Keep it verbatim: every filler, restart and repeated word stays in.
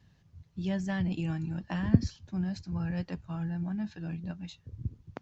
یه زن ایرانی‌الاصل تونست وارد پارلمان فلوریدا بشه.